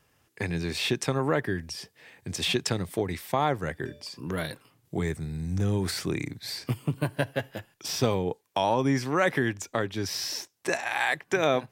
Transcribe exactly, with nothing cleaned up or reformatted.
And there's a shit ton of records. It's a shit ton of forty-five records. Right. With no sleeves. So all these records are just stacked up